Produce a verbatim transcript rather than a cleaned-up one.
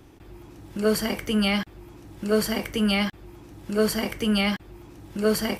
Gak usah acting ya. Gak usah acting ya. Gak usah acting ya. Gak usah